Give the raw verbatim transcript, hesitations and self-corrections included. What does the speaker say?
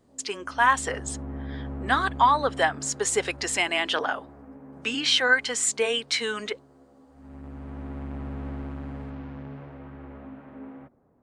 classes, not all of them specific to San Angelo. Be sure to stay tuned